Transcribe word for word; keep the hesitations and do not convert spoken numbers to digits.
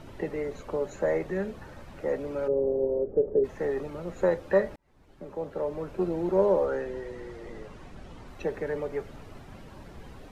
tedesco Seidel, che è il numero testa di serie numero sette, incontrò molto duro e cercheremo di